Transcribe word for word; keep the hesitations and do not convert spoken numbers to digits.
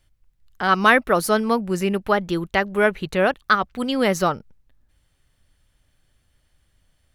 আমাৰ প্ৰজন্মক বুজি নোপোৱা দেউতাকবোৰৰ ভিতৰত আপুনিও এজন।